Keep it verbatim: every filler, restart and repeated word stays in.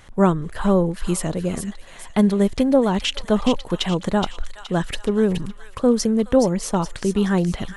"Rum Cove," he said again, and lifting the latch to the hook which held it up, left the room, closing the door softly behind him.